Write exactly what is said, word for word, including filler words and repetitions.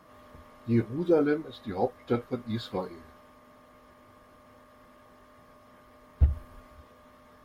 Jerusalem ist die Hauptstadt von Israel.